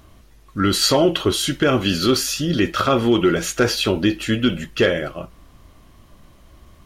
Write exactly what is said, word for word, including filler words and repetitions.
Le centre supervise aussi les travaux de la station d'études du Caire.